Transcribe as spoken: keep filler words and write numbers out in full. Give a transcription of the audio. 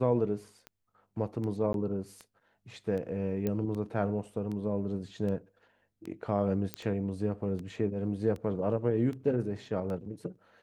alırız. Matımızı alırız. İşte e, yanımıza termoslarımızı alırız. İçine e, kahvemiz, çayımızı yaparız. Bir şeylerimizi yaparız. Arabaya yükleriz eşyalarımızı.